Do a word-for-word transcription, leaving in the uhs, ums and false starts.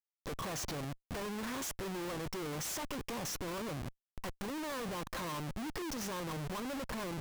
The question, the last thing you want to do is second guess the room. At Lunar dot com, you can design a one-of-a-kind